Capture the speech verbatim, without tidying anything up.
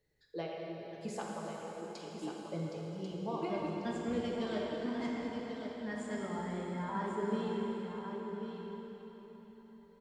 like kisah for like would take it bending he more